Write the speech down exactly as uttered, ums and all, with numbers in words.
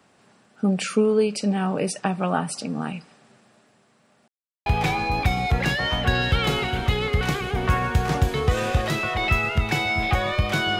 whom truly to know is everlasting life.